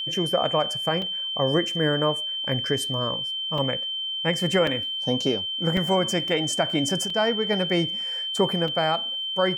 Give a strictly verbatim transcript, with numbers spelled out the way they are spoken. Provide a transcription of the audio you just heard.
Individuals that I'd like to thank are Rich Mironov and Chris Miles. Ahmed, thanks for joining. Thank you. Looking forward to getting stuck in. So today we're going to be talking about break